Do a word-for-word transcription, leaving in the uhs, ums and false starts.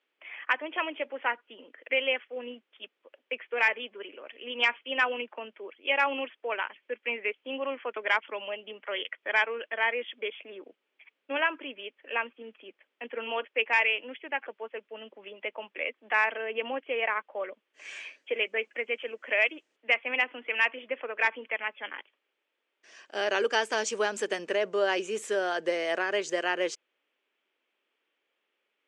Atunci am început să ating relieful unui chip, textura ridurilor, linia fină a unui contur. Era un urs polar, surprins de singurul fotograf român din proiect, rarul Rareș Beșliu. Nu l-am privit, l-am simțit, într-un mod pe care nu știu dacă pot să-l pun în cuvinte complet, dar emoția era acolo. Cele doisprezece lucrări, de asemenea, sunt semnate și de fotografi internaționali. Raluca, asta și voiam să te întreb, ai zis de Rareș, de Rareș.